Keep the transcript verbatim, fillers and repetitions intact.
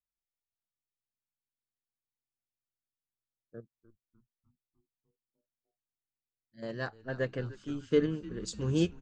آه لا، ده كان في فيلم اسمه هيت.